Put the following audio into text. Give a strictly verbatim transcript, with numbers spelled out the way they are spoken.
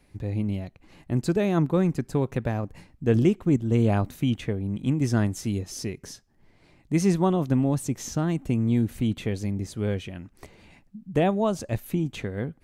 Behiniak, and today I'm going to talk about the liquid layout feature in InDesign C S six. This is one of the most exciting new features in this version. There was a feature